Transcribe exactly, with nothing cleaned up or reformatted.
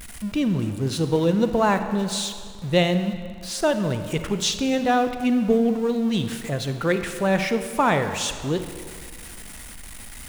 dimly visible in the blackness. Then, suddenly, it would stand out in bold relief as a great flash of fire split